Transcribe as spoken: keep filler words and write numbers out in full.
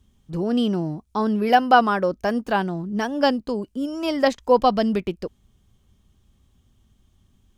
ಧೋನಿನೋ ಅವ್ನ್ ವಿಳಂಬ ಮಾಡೋ ತಂತ್ರನೋ ನಂಗಂತೂ ಇನ್ನಿಲ್ದಷ್ಟ್ ಕೋಪ ಬಂದ್ಬಿಟಿತ್ತು.